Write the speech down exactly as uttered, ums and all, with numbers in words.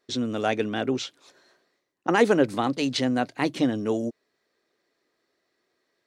in the Lagan Meadows. And I've an advantage in that I kind of know